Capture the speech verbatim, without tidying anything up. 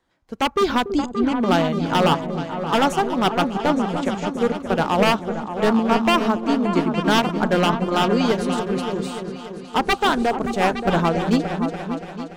Tetapi hati ingin melayani Allah. Alasan mengapa kita mengucap syukur kepada Allah dan mengapa hati menjadi benar adalah melalui Yesus Kristus. Apakah Anda percaya kepada hal ini?